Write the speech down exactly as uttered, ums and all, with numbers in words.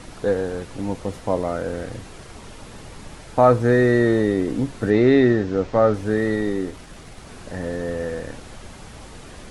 é, como eu posso falar, é, fazer empresa, fazer é,